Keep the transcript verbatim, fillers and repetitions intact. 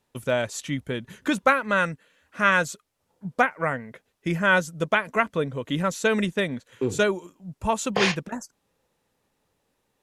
of their stupid... Because Batman has Batarang. He has the Bat grappling hook. He has so many things. Mm. So possibly the best